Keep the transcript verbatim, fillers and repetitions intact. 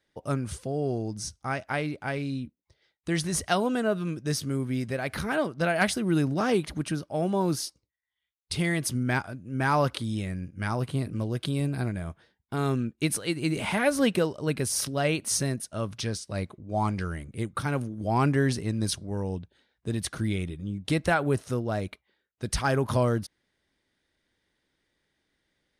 unfolds, I, I, I, there's this element of this movie that I kind of, that I actually really liked, which was almost Terrence Ma- Malikian, Malikian, Malikian, I don't know. Um, it's it, it has like a like a slight sense of just like wandering. It kind of wanders in this world that it's created, and you get that with the like the title cards.